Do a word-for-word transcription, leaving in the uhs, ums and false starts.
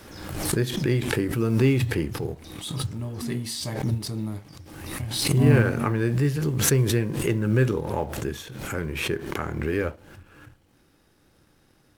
This, these people and these people. Sort of northeast segment and the rest. Yeah, I mean, these little things in, in the middle of this ownership boundary are